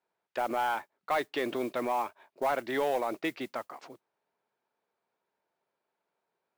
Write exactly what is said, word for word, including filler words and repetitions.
tämä kaikkien tuntema Guardiolan tiki-takafut.